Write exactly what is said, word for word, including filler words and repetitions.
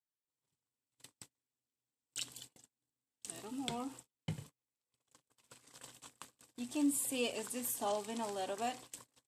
A little more. You can see it's dissolving a little bit.